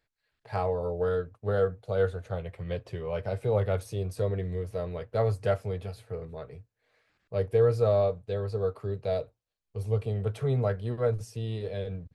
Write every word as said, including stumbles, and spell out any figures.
power or where where players are trying to commit to. Like I feel like I've seen so many moves that I'm like, that was definitely just for the money. Like there was a there was a recruit that was looking between like U N C and